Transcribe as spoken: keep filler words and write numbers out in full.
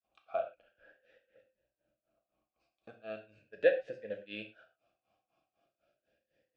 height. And then the depth is going to be